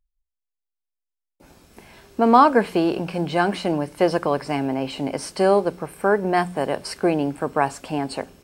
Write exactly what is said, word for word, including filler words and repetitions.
Mammography in conjunction with physical examination is still the preferred method of screening for breast cancer.